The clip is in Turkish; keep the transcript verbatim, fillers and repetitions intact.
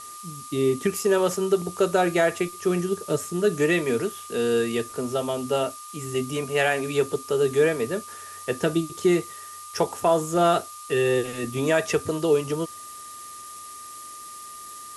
e, Türk sinemasında bu kadar gerçekçi oyunculuk aslında göremiyoruz. E, yakın zamanda izlediğim herhangi bir yapıtta da göremedim. E, tabii ki çok fazla e, dünya çapında oyuncumuz